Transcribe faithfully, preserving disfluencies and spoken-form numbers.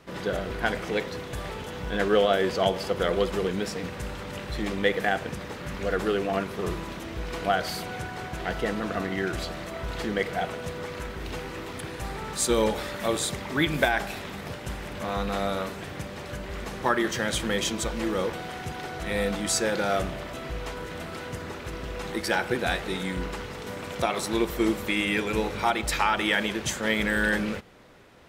It uh, kind of clicked, and I realized all the stuff that I was really missing to make it happen. What I really wanted for the last, I can't remember how many years, to make it happen. So I was reading back on uh, part of your transformation, something you wrote, and you said um, exactly that, that you thought it was a little foofy, a little hotty-toddy, I need a trainer, and